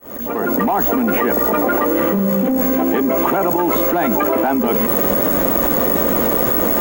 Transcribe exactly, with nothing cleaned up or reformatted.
Marksmanship, incredible strength, and the